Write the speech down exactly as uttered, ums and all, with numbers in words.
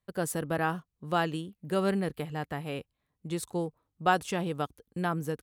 کا سربراہ والی گورنر کہلاتا ہے جس کو بادشاہ وقت نامزد